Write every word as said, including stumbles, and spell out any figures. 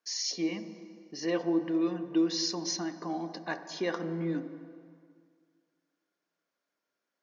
Cier, zéro deux deux cent cinquante à Thiernu